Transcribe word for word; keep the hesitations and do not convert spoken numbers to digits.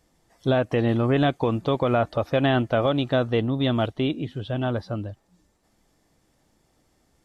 La telenovela contó con las actuaciones antagónicas de Nubia Martí y Susana Alexander.